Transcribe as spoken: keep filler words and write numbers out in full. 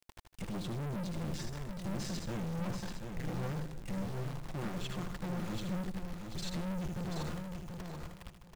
It was one of these days, and Missus Bain, ever and ever horror-struck by her husband, was standing at the door.